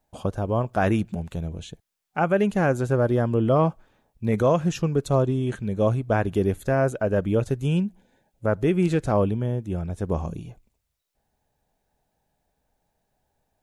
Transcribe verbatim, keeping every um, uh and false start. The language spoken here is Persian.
مخاطبان غریب ممکنه باشه. اول اینکه حضرت ولی امرالله نگاهشون به تاریخ نگاهی برگرفته از ادبیات دین و به ویژه تعالیم دیانت بهائیه.